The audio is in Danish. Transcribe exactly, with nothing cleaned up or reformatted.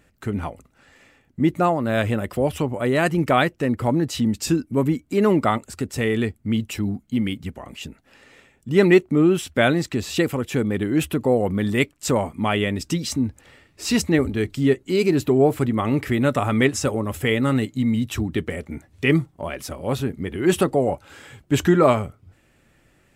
København. Mit navn er Henrik Kvartrup, og jeg er din guide den kommende times tid, hvor vi endnu en gang skal tale MeToo i mediebranchen. Lige om lidt mødes Berlingskes chefredaktør Mette Østergaard med lektor Marianne Stisen. Sidstnævnte giver ikke det store for de mange kvinder, der har meldt sig under fanerne i MeToo-debatten. Dem, og altså også Mette Østergaard, beskylder